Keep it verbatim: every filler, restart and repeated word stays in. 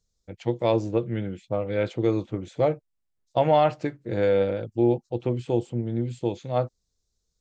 Yani çok az da minibüs var veya çok az otobüs var. Ama artık e, bu otobüs olsun, minibüs olsun,